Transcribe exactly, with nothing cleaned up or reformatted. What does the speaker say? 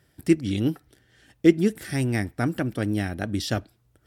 tiếp diễn. Ít nhất hai nghìn tám trăm tòa nhà đã bị sập.